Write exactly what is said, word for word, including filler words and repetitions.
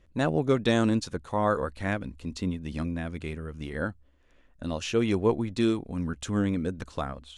Now we'll go down into the car or cabin, continued the young navigator of the air, and I'll show you what we do when we're touring amid the clouds.